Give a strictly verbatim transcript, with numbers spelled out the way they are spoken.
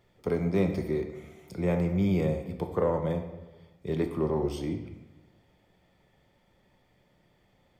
prendente che le anemie ipocrome e le clorosi